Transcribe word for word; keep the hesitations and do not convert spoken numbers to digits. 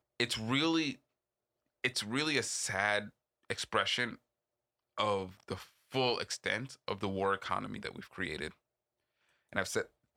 it's really, it's really a sad expression of the full extent of the war economy that we've created. And I've said